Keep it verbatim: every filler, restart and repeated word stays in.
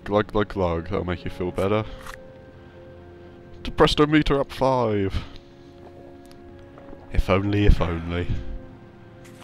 Glug glug glug, that'll make you feel better. Depresto meter up five! If only, if only.